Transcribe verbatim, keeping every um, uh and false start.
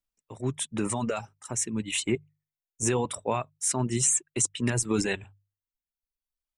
Route de Vendat, tracé modifié, zéro trois, cent dix Espinasse-Vozelle